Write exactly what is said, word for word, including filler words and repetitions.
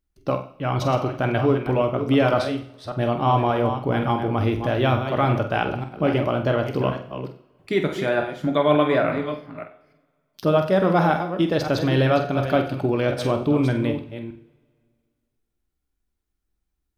ja on saatu tänne huippuluokan vieras. Meillä on A M A-joukkueen ampumahiihtäjä Jaakko Ranta täällä. Oikein paljon tervetuloa. Kiitoksia ja mukava olla vieraana. Tuota, kerro vähän itsestäsi, meillä ei välttämättä kaikki kuulijat sua tunne, niin